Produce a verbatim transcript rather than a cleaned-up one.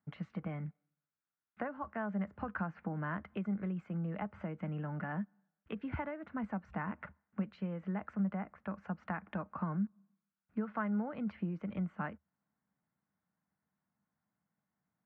interested in. Though Hot Girls in its podcast format isn't releasing new episodes any longer, if you head over to my Substack, which is lex on the decks dot substack dot com, you'll find more interviews and insights